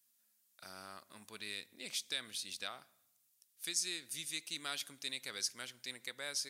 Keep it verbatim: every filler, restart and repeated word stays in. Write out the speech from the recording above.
Uh, um poder, nem que estamos, diz dá, fazer viver com a imagem que me tem na cabeça. Que a imagem que me tem na cabeça